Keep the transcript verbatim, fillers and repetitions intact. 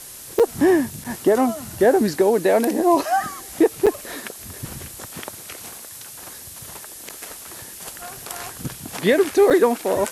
Get him, get him, he's going down the hill. Get him, Tori, don't fall.